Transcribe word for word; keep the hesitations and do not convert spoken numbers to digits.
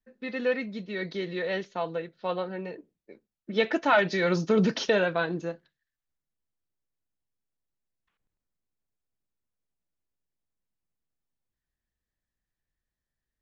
Birileri gidiyor geliyor el sallayıp falan hani yakıt harcıyoruz durduk yere bence.